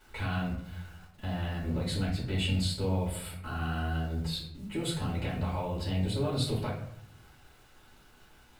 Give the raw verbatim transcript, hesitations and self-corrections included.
can, um, like some exhibition stuff, and just kind of getting the whole thing. There's a lot of stuff that